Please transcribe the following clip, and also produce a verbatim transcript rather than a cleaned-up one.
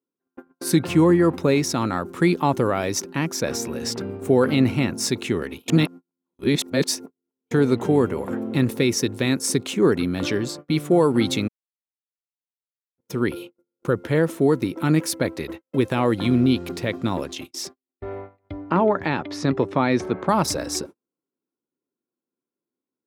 Secure your place on our pre-authorized access list for enhanced security. Enter the corridor and face advanced security measures before reaching. three. Prepare for the unexpected with our unique technologies. Our app simplifies the process